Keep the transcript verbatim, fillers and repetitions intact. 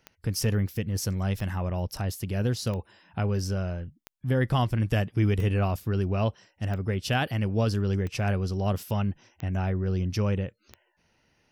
considering fitness and life and how it all ties together. So I was uh, very confident that we would hit it off really well and have a great chat. And it was a really great chat. It was a lot of fun and I really enjoyed it.